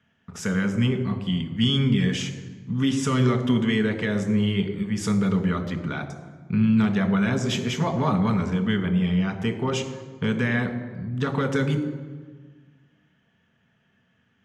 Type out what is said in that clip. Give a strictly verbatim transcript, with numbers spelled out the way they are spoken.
szerezni, aki wing és viszonylag tud védekezni, viszont bedobja a triplát. Nagyjából ez, és, és van, van azért bőven ilyen játékos, de gyakorlatilag itt